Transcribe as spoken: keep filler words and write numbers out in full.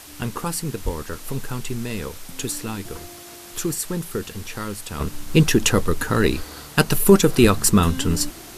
and crossing the border from County Mayo to Sligo, through Swinford and Charlestown into Tubbercurry. At the foot of the Ox Mountains,